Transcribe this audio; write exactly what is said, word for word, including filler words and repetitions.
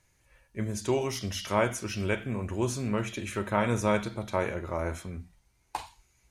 Im historischen Streit zwischen Letten und Russen möchte ich für keine Seite Partei ergreifen.